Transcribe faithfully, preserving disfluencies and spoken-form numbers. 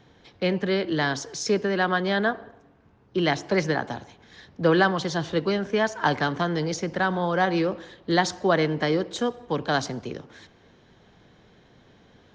entre las siete de la mañana y las tres de la tarde. Doblamos esas frecuencias alcanzando en ese tramo horario las cuarenta y ocho por cada sentido.